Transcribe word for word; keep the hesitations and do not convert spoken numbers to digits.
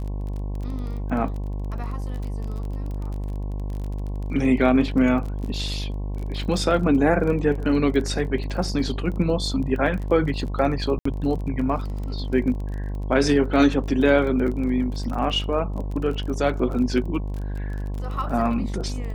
Mhm. Ja. Aber hast du noch diese Noten im Kopf? Nee, gar nicht mehr. Ich, ich muss sagen, meine Lehrerin, die hat mir immer nur gezeigt, welche Tasten ich so drücken muss und die Reihenfolge. Ich habe gar nicht so mit Noten gemacht. Deswegen weiß ich auch gar nicht, ob die Lehrerin irgendwie ein bisschen Arsch war, auf gut Deutsch gesagt, oder nicht so gut. So hauptsächlich ähm, das, spielen.